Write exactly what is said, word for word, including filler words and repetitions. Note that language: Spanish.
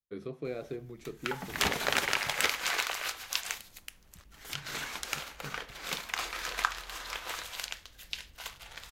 Eso fue hace mucho tiempo.